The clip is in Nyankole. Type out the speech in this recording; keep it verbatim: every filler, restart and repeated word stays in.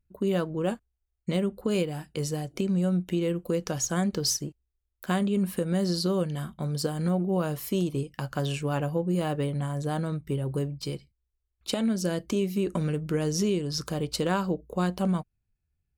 erikwiragura n'erikwera eza tiimu y'omupiira erikwetwa Santos kandi yunifoomu ezi zoona omuzaani ogu owaafiire akazijwaraho obu yaabaire naazaana omupiira gw'ebigyere. Channel za T V omuri Brazil zikarekera aho kukwata amakuru